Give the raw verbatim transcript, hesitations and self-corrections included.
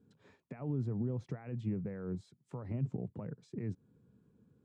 that was a real strategy of theirs for a handful of players, is